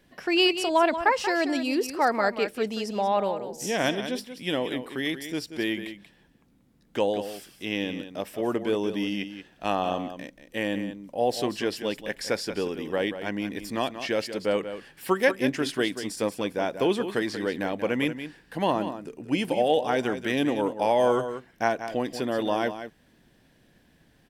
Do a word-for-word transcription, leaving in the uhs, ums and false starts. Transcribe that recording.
creates a lot of pressure in the used car market for these models. Yeah, and it just, you know, it creates this big gulf in affordability um, and also just like accessibility, right? I mean, it's not just about, forget interest rates and stuff like that. Those are crazy right now. But I mean, come on, we've all either been or are at points in our life